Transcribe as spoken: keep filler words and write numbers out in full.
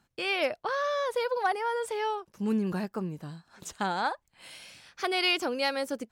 일. 와, 새해 복 많이 받으세요. 부모님과 할 겁니다. 자, 한 해를 정리하면서 듣기